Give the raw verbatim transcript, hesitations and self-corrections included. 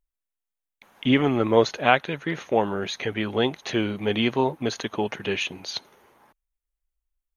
Even the most active reformers can be linked to medieval mystical traditions.